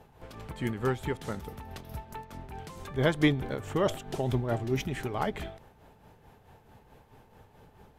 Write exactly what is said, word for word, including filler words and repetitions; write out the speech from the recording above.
at the University of Twente. There has been a first quantum revolution, if you like.